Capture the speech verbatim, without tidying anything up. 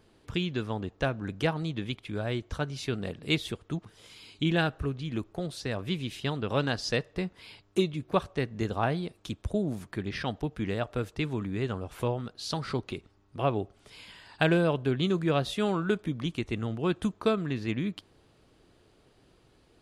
pris devant des tables garnies de victuailles traditionnelles et surtout, il a applaudi le concert vivifiant de Renacette et du quartet des Drailles qui prouve que les chants populaires peuvent évoluer dans leur forme sans choquer. Bravo. À l'heure de l'inauguration, le public était nombreux, tout comme les élus